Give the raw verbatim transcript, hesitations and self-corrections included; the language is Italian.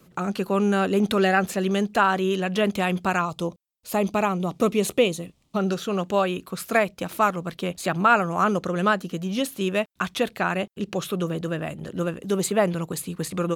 anche con le intolleranze alimentari, la gente ha imparato, sta imparando a proprie spese, quando sono poi costretti a farlo perché si ammalano o hanno problematiche digestive, a cercare il posto dove, dove, vende, dove, dove si vendono questi, questi prodotti.